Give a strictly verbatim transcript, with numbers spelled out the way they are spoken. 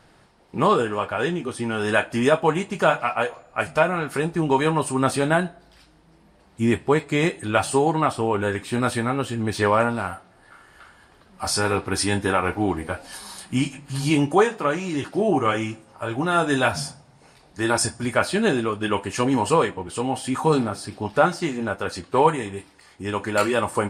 no de lo académico, sino de la actividad política, a, a, a estar en el frente de un gobierno subnacional y después que las urnas o la elección nacional no se me llevaran a, a ser el presidente de la República. Y, y encuentro ahí, descubro ahí algunas de las de las explicaciones de lo, de lo que yo mismo soy, porque somos hijos de una circunstancia y de una trayectoria y de, y de lo que la vida nos fue